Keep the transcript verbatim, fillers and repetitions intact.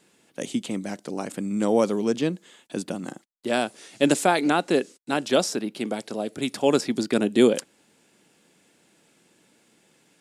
that he came back to life, and no other religion has done that. Yeah, and the fact, not that, not just that he came back to life, but he told us he was going to do it.